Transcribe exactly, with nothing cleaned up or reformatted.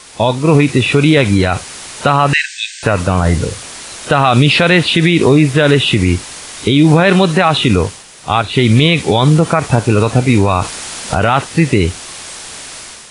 অগ্র হইতে সরিয়া গিয়া তাহাদের পশ্চাৎ দাঁড়াইল। তাহা মিশরের শিবির ও ইসরায়েলের শিবির এই উভয়ের মধ্যে আসিল, আর সেই মেঘ ও অন্ধকার থাকিল, তথাপি উহা রাত্রিতে